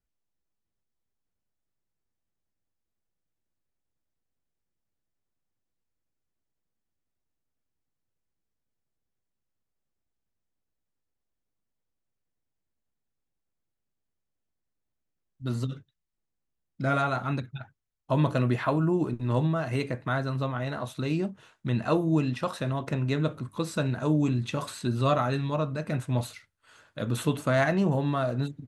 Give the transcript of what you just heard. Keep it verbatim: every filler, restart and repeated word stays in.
بالظبط. لا لا لا، عندك حق. هم كانوا بيحاولوا ان هم، هي كانت معايا زي نظام عينه اصليه من اول شخص. يعني هو كان جايب لك القصه ان اول شخص ظهر عليه المرض ده كان في مصر، آه، بالصدفه يعني. وهم نزلوا